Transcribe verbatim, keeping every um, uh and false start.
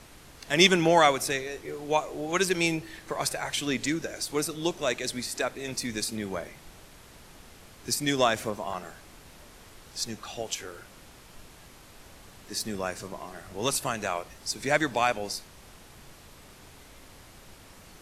And even more, I would say, what, what does it mean for us to actually do this? What does it look like as we step into this new way? This new life of honor, this new culture, this new life of honor. Well, let's find out. So if you have your Bibles,